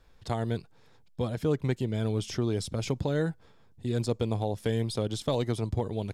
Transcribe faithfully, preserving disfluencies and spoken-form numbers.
retirement. But I feel like Mickey Mantle was truly a special player. He ends up in the Hall of Fame, so I just felt like it was an important one to